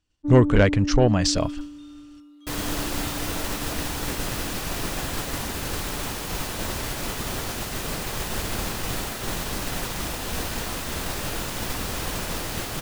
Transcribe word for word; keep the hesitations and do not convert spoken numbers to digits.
nor could I control myself.